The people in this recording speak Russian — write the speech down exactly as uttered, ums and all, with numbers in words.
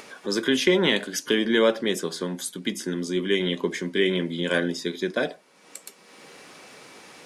В заключение, как справедливо отметил в своем вступительном заявлении к общим прениям Генеральный секретарь,